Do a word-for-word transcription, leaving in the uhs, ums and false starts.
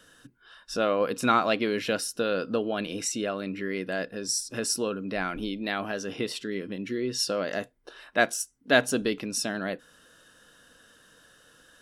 So it's not like it was just the, the one A C L injury that has, has slowed him down. He now has a history of injuries. So I, I that's that's a big concern, right?